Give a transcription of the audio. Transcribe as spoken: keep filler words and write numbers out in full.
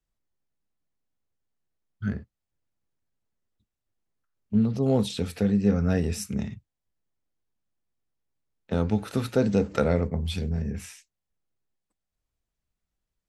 はい。女友達と二人ではないですね。いや、僕と二人だったらあるかもしれないです。